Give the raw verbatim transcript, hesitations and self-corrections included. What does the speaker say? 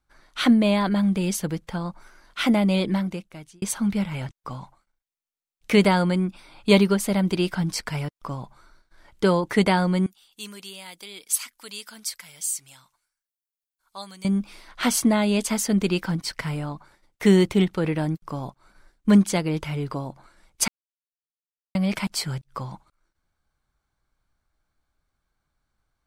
함메아 망대에서부터 하나넬 망대까지 성별하였고, 그 다음은 여리고 사람들이 건축하였고, 또 그 다음은 이므리의 아들 삭굴이 건축하였으며, 어문은 하스나의 자손들이 건축하여 그 들보를 얹고 문짝을 달고 장을 갖추었고,